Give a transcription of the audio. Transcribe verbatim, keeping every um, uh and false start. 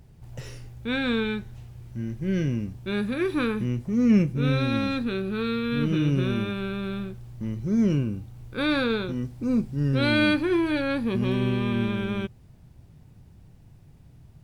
Mm. Mm-hmm. Mm-hmm. Mm-hmm. Mm-hmm. Mm-hmm. Mm-hmm.